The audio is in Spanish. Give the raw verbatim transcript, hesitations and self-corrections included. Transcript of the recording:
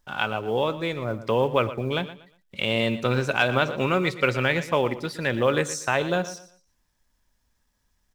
a la botlane o al top o al jungla. Entonces, además, uno de mis personajes favoritos en el LoL es Sylas.